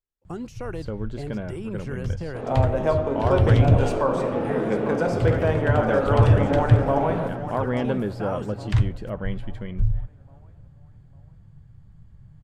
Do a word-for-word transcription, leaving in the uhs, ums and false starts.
uncharted so we're just and gonna, dangerous we're territory. Uh, to help with clipping and dispersing, because that's a big thing. You're out there early in the morning mowing. Yeah. Our random is uh, lets you do to arrange between